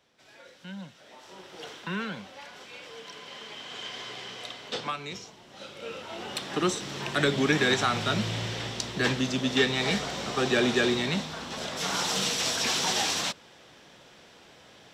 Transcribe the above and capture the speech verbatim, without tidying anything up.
Hmm. Hmm. Manis. Terus ada gurih dari santan dan biji-bijiannya nih atau jali-jalinya nih.